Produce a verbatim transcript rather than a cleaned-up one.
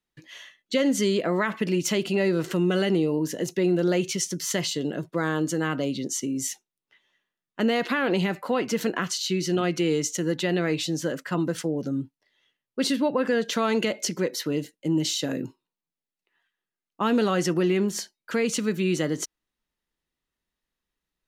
Gen Z are rapidly taking over from millennials as being the latest obsession of brands and ad agencies. And they apparently have quite different attitudes and ideas to the generations that have come before them, which is what we're going to try and get to grips with in this show. I'm Eliza Williams, Creative Reviews Editor.